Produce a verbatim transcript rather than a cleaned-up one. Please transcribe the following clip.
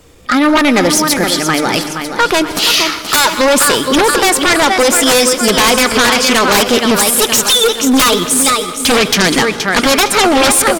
I don't want another subscription in my life. Okay. Uh, Blissy. You know what the best part about Blissy is? You buy their products, you don't like it, you have sixty nights to return them. Okay, that's how risk